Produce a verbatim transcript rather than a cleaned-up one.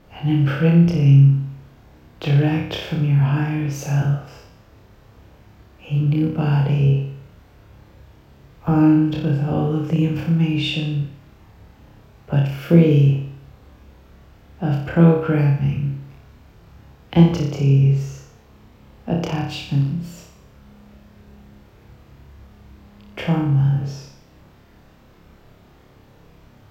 an imprinting direct from your higher self, a new body armed with all of the information but free of programming, entities, attachments, traumas.